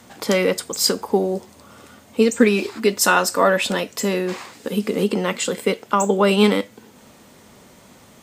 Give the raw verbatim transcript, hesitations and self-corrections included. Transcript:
too. That's what's so cool. He's a pretty good sized garter snake too, but he could he can actually fit all the way in it.